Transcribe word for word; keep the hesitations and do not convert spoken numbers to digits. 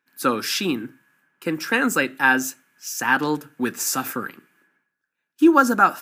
so Shin, can translate as saddled with suffering. He was about